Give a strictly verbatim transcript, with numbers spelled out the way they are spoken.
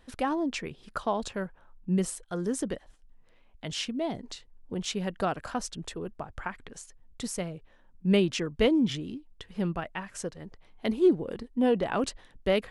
With gallantry, he called her Miss Elizabeth, and she meant, when she had got accustomed to it by practice, to say Major Benjy to him by accident, and he would, no doubt, beg